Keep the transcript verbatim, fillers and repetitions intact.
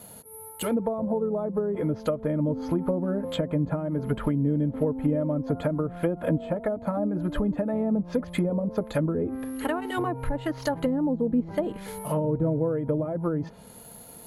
Join the Bomb Holder Library in the Stuffed Animals Sleepover. Check-in time is between noon and four p m on September fifth, and checkout time is between ten a m and six p m on September eighth. How do I know my precious stuffed animals will be safe? Oh, don't worry, the library's